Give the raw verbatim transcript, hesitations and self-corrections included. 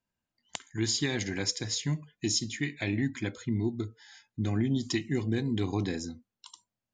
Le siège de la station est situé à Luc-la-Primaube, dans l'unité urbaine de Rodez.